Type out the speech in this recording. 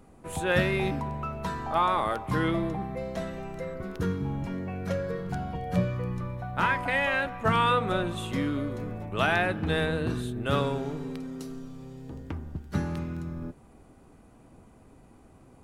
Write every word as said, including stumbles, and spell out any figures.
say are true. I can't promise you gladness, no.